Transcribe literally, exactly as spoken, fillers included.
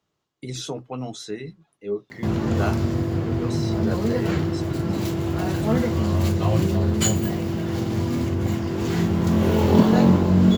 Ils sont prononcés et occupent la de l'oscillataire respectif.